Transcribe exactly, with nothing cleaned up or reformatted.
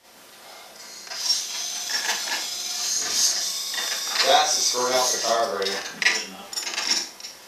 Gas is throwing out the carburetor.